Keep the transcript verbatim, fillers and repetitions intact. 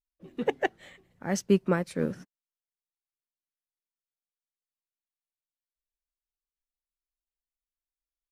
I speak my truth.